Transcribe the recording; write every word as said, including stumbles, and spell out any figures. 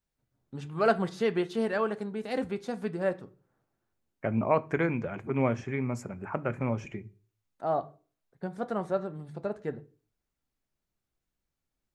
مش بقولك مش شيء بيتشهر قوي، لكن بيتعرف، بيتشاف فيديوهاته. كان اه ترند ألفين وعشرين مثلا لحد ألفين وعشرين. اه، كان فتره من فترات من فترات كده.